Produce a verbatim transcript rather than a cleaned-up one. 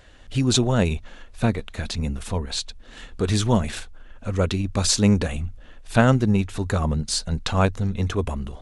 He was away, faggot-cutting in the forest, but his wife, a ruddy, bustling dame, found the needful garments and tied them into a bundle.